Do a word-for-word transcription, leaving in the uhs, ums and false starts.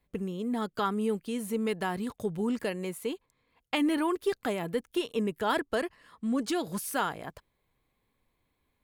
اپنی ناکامیوں کی ذمہ داری قبول کرنے سے اینرون کی قیادت کے انکار پر مجھے غصہ آیا تھا۔